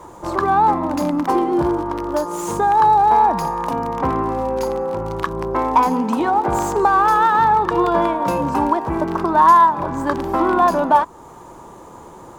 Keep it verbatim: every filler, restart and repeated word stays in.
Thrown into the sun, and your smile blends with the clouds that flutter by.